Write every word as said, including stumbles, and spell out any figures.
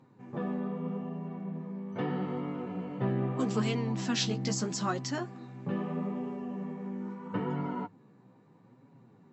Und wohin verschlägt es uns heute?